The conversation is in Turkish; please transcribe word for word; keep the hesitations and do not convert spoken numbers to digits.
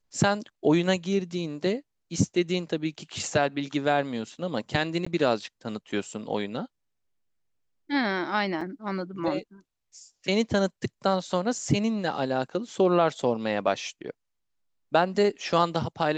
Sen oyuna girdiğinde istediğin tabii ki kişisel bilgi vermiyorsun ama kendini birazcık tanıtıyorsun oyuna. He, aynen anladım Ve mantığı. seni tanıttıktan sonra seninle alakalı sorular sormaya başlıyor. Ben de şu an daha paylaşamıyorum